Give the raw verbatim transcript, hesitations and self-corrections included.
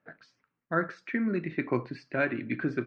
aspects are extremely difficult to study because of